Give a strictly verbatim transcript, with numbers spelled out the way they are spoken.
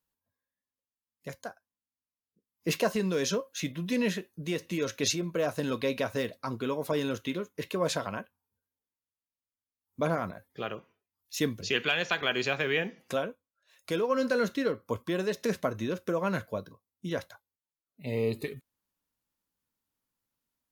Ya está. Es que haciendo eso, si tú tienes diez tíos que siempre hacen lo que hay que hacer, aunque luego fallen los tiros, es que vas a ganar. Vas a ganar. Claro. Siempre. Si el plan está claro y se hace bien. Claro. Que luego no entran los tiros, pues pierdes tres partidos, pero ganas cuatro. Y ya está. Eh, estoy...